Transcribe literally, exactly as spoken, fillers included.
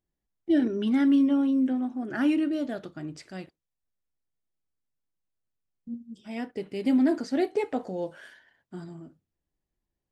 うん、南のインドの方のアーユルベーダーとかに近い、うん流行ってて、でもなんかそれってやっぱこう、あの、